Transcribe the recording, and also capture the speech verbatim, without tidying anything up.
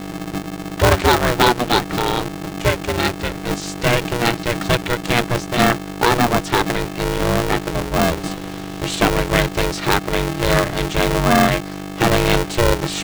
World Cat Revival dot com. Get connected and stay connected. Click your campus there. Find out what's happening in your neck of the woods. There's so many great things happening here in January, heading into the